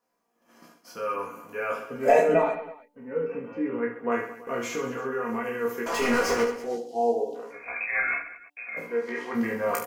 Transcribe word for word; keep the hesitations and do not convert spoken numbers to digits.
So, yeah. At night. And the other thing too, like like I was showing you earlier on my A R fifteen, that's like a full all over. It wouldn't be enough.